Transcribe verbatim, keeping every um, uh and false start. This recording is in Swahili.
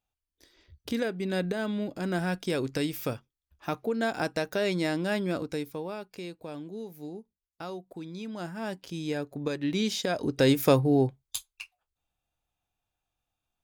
Kila binadamu ana haki ya utaifa. Hakuna atakayenyang'anywa utaifa wake kwa nguvu au kunyimwa haki ya kubadilisha utaifa huo.